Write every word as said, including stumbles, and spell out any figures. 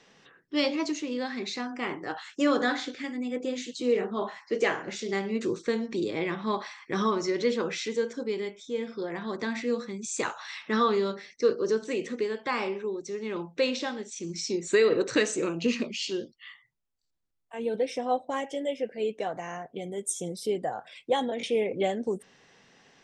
对，它就是一个很伤感的，因为我当时看的那个电视剧，然后就讲的是男女主分别，然后，然后我觉得这首诗就特别的贴合，然后我当时又很小，然后我就就我就自己特别的带入，就是那种悲伤的情绪，所以我就特喜欢这首诗。啊，有的时候花真的是可以表达人的情绪的，要么是人不